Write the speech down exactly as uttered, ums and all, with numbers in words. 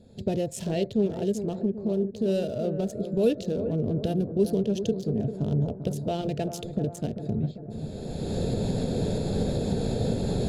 ich bei der Zeitung alles machen konnte, äh, was ich wollte und und da 'ne große Unterstützung erfahren habe. Das war 'ne ganz tolle Zeit für mich.